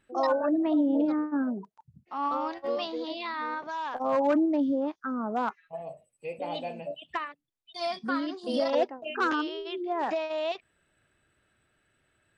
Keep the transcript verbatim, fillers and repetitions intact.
oven में है oven में है आवा ओवन में है आवा देख काम देख